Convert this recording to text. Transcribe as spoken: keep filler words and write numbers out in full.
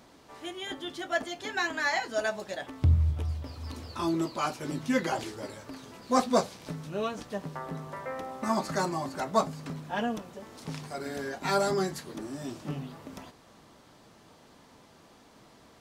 फेरि यो जुठे बच्चे के माग्न आयो झोला बोकेर? आउन पाछ नि के गाली गरे? बस बस। नमस्कार। नमस्कार नमस्कार बस। आराम हुन्छ? अरे आरामै छु नि।